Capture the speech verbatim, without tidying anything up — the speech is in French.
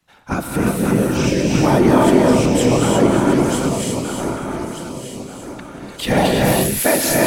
Voyage sur la